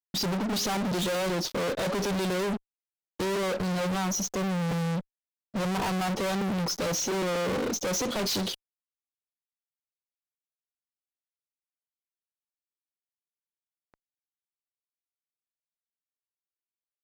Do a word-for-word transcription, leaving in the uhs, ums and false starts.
c'est beaucoup plus simple déjà d'être à côté de l'élève. Et euh, on avait un système euh, vraiment en interne, donc c'était assez, euh, c'était assez pratique.